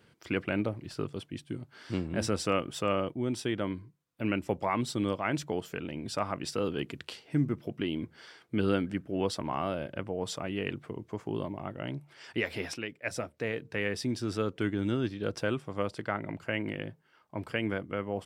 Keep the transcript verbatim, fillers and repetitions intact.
flere planter, i stedet for at spise dyr. Mm-hmm. Altså, så, så uanset om at man får bremset noget regnskovsfældning, så har vi stadigvæk et kæmpe problem med, at vi bruger så meget af, af vores areal på, på fodermarker. Ikke? Jeg kan slet ikke, altså, da, da jeg i sin tid sad og dykkede ned i de der tal for første gang omkring, øh, omkring hvad, hvad vores